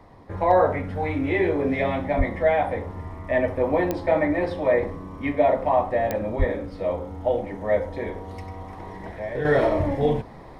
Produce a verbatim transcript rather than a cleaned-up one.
car between you and the oncoming traffic, and if the wind's coming this way, you got to pop that in the wind, so hold your breath too. Okay? There, uh, hold